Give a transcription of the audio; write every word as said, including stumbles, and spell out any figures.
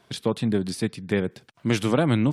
деветстотин деветдесет и девет. Междувременно